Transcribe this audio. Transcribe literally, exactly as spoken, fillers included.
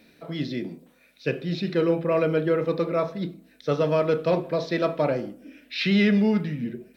Cuisine. C'est ici que l'on prend la meilleure photographie, sans avoir le temps de placer l'appareil. Chier mou dur.